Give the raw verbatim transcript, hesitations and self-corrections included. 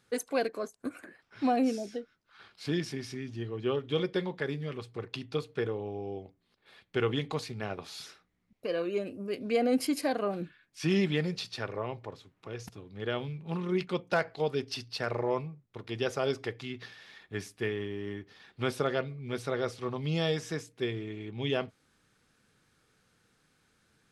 Es puercos. Imagínate. Sí, sí, sí, digo, yo, yo le tengo cariño a los puerquitos, pero, pero bien cocinados. Pero bien, bi- bien en chicharrón. Sí, viene en chicharrón, por supuesto. Mira, un, un rico taco de chicharrón, porque ya sabes que aquí, este, nuestra, gan- nuestra gastronomía es, este, muy amplia.